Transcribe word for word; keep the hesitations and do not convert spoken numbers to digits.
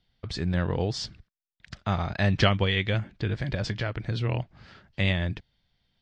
in their roles. Uh, and John Boyega did a fantastic job in his role. And